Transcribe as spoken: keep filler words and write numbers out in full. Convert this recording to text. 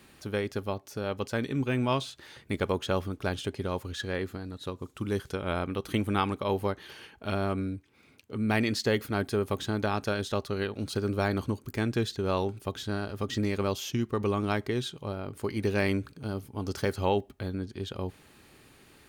te weten wat, uh, wat zijn inbreng was. En ik heb ook zelf een klein stukje erover geschreven en dat zal ik ook toelichten. Uh, dat ging voornamelijk over... Um, Mijn insteek vanuit de vaccinadata is dat er ontzettend weinig nog bekend is, terwijl vac- vaccineren wel super belangrijk is uh, voor iedereen, uh, want het geeft hoop en het is ook